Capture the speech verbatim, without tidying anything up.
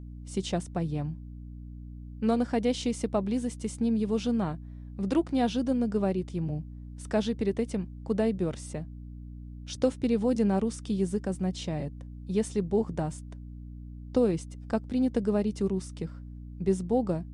сейчас поем». Но находящаяся поблизости с ним его жена вдруг неожиданно говорит ему: «Скажи перед этим, куда и бёрся», что в переводе на русский язык означает «если Бог даст». То есть, как принято говорить у русских, без Бога